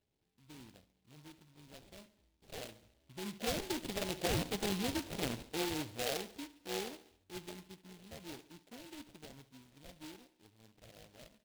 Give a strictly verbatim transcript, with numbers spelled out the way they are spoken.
Beira. No bico do Jacé, então, quando eu estiver no carro, eu tenho duas opções. Ou eu volto, ou eu vou no piso de madeira. E quando eu estiver no piso de madeira, eu vou entrar agora,